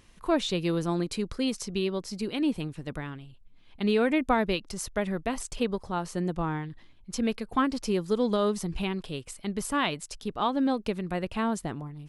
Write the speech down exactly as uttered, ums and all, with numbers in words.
Of course, Shego was only too pleased to be able to do anything for the brownie, and he ordered Barbaik to spread her best tablecloths in the barn, and to make a quantity of little loaves and pancakes, and besides, to keep all the milk given by the cows that morning.